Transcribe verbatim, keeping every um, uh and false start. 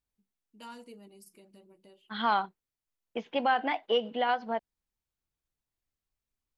डाल दी मैंने इसके अंदर मटर। हाँ, इसके बाद ना एक गिलास भर